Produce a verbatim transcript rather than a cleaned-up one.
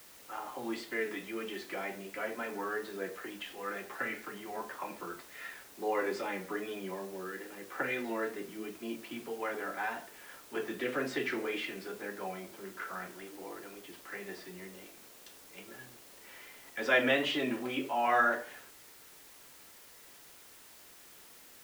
uh, Holy Spirit, that you would just guide me. Guide my words as I preach, Lord. I pray for your comfort, Lord, as I am bringing your word. And I pray, Lord, that you would meet people where they're at with the different situations that they're going through currently, Lord. And we just pray this in your name. Amen. As I mentioned, we are